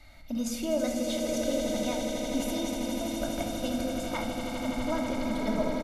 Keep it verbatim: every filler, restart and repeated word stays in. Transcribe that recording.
In his fear lest it should escape him again, he seized the first book that came to his head and plugged it into the hole.